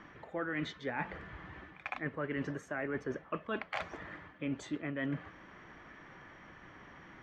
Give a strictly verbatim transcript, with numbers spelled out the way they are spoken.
a quarter inch jack and plug it into the side where it says output, into and then